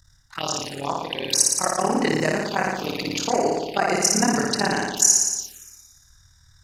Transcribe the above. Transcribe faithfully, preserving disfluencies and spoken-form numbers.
Housing cooperatives are owned and democratically controlled by its member tenants.